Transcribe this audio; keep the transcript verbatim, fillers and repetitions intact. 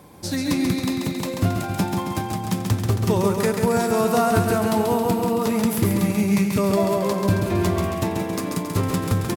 Sí, porque puedo darte amor infinito.